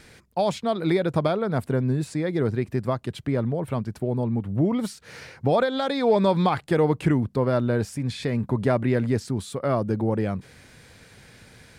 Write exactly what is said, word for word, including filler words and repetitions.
Arsenal leder tabellen efter en ny seger och ett riktigt vackert spelmål fram till två noll mot Wolves. Var det Larionov, Makarov och Krutov eller Zinchenko, Gabriel Jesus och Ödegård igen?